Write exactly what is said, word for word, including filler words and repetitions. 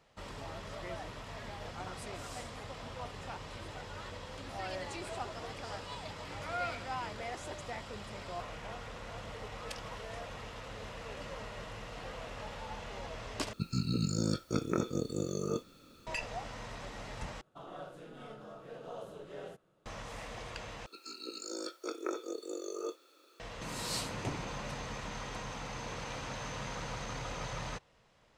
I don't see it. Oh, yeah. The juice truck the whole time. Stay dry, man. That sucks that couldn't take off.